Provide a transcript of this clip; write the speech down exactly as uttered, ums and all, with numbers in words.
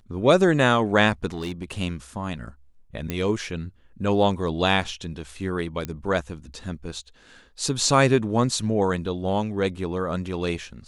The weather now rapidly became finer, and the ocean, no longer lashed into fury by the breath of the tempest, subsided once more into long regular undulations.